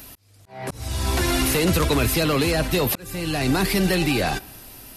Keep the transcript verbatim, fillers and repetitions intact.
Centro Comercial Olea te ofrece la imagen del día.